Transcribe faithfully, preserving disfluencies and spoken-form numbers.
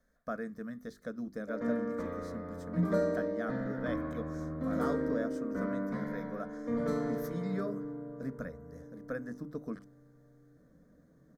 apparentemente scaduta, in realtà le dice che semplicemente il tagliando è vecchio, ma l'auto è assolutamente in regola. Il figlio riprende, riprende tutto col